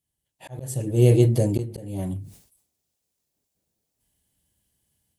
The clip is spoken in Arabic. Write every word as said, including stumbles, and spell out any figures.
حاجة سلبية جدا جدا يعني.